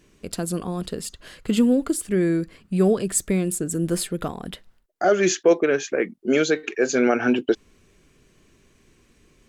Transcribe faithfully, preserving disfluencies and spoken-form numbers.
as an artist. Could you walk us through your experiences in this regard? As we've spoken, it's like music isn't one hundred percent